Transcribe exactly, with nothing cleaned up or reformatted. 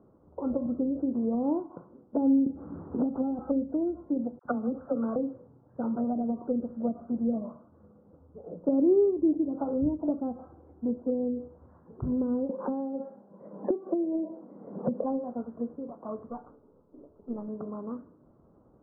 untuk bikin video, dan jadwal aku itu sibuk banget kemarin sampai ada waktu untuk buat video. Jadi di video kali ini aku bakal bikin my art stupid design atau deskripsi, tidak tahu juga namanya gimana.